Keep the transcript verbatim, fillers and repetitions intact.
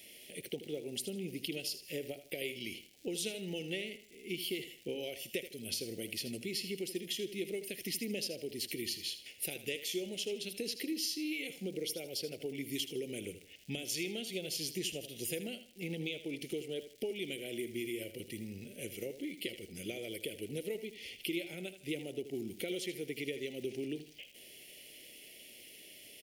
Εκ των πρωταγωνιστών η δική μας Εύα Καηλή. Ο Ζαν Μονέ, είχε, ο αρχιτέκτονας της Ευρωπαϊκής Ενοποίησης, είχε υποστηρίξει ότι η Ευρώπη θα χτιστεί μέσα από τις κρίσεις. Θα αντέξει όμως όλες αυτές τις κρίσεις ή έχουμε μπροστά μας ένα πολύ δύσκολο μέλλον? Μαζί μας για να συζητήσουμε αυτό το θέμα είναι μια πολιτικός με πολύ μεγάλη εμπειρία από την Ευρώπη και από την Ελλάδα αλλά και από την Ευρώπη, κυρία Άννα Διαμαντοπούλου. Καλώς ήρθατε, κυρία Διαμαντοπούλου.